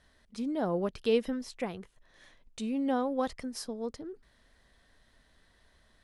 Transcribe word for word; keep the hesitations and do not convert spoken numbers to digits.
Do you know what gave him strength? Do you know what consoled him?